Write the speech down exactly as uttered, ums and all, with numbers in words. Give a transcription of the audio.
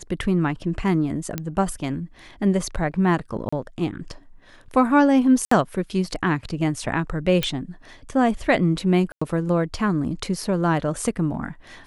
between my companions of the buskin and this pragmatical old aunt, for Harleigh himself refused to act against her approbation, till I threatened to make over Lord Townley to Sir Lydell Sycamore,